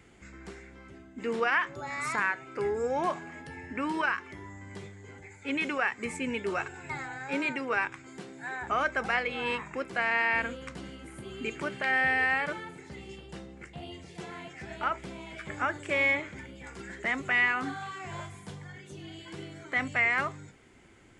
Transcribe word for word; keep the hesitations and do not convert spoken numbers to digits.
Dua, satu, dua. Ini dua, di sini dua. Ini dua. Oh, terbalik, putar. Diputar. Op. Oke. Tempel. Tempel.